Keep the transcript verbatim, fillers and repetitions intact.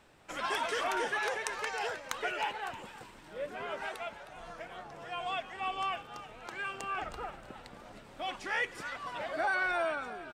Go, Trent! Go!